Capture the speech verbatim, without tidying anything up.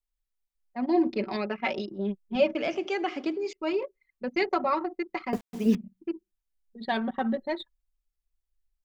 ده ممكن آه، ده حقيقي. هي في الآخر كده ضحكتني شوية، بس هي طبعها ست حزين. مش عارفة، ما حبيتهاش.